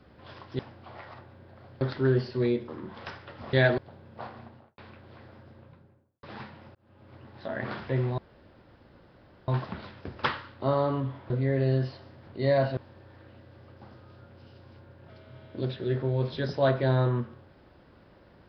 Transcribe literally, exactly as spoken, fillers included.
Yeah, it looks really sweet. Yeah. It Sorry, big long. Um, so here it is. Yeah, so it looks really cool. It's just like um.